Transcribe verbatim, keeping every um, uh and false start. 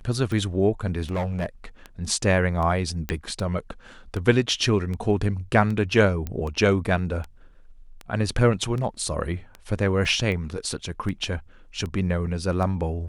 Because of his walk and his long neck and staring eyes and big stomach, the village children called him Gander Joe or Joe Gander, and his parents were not sorry, for they were ashamed that such a creature should be known as a Lambole.